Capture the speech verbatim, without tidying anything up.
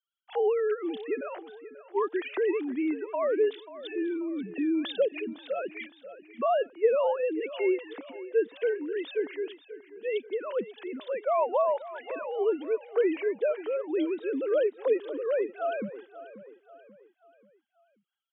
Or, you know, orchestrating these artists to do such and such. But, you know, in the case that certain researchers make, you know, it seems like, oh, well, you know, Elizabeth Fraser definitely was in the right place at the right time.